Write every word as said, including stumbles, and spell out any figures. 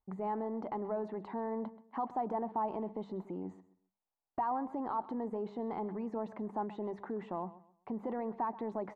examined, and rows returned helps identify inefficiencies. Balancing optimization and resource consumption is crucial, considering factors like